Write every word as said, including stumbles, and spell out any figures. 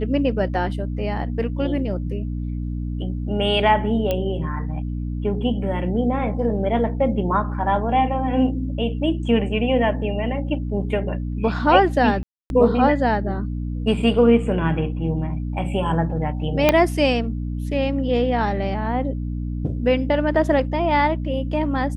भी नहीं बर्दाश्त होते यार, बिल्कुल भी नहीं होती। मेरा भी यही हाल है, क्योंकि गर्मी ना ऐसे मेरा लगता है दिमाग खराब हो रहा है, तो मैं इतनी चिड़चिड़ी हो जाती हूँ मैं ना कि पूछो मत। बहुत मैं ज्यादा, किसी को भी बहुत ना ज्यादा। किसी को भी सुना देती हूँ मैं, ऐसी हालत हो जाती है मेरी। मेरा सेम सेम यही हाल है यार। विंटर में तो ऐसा लगता है यार ठीक है, मस्त